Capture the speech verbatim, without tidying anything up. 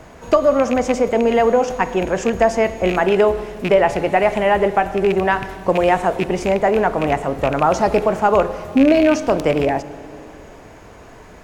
todos los meses siete mil euros a quien resulta ser el marido de la secretaria general del partido y de una comunidad y presidenta de una comunidad autónoma. O sea que, por favor, menos tonterías.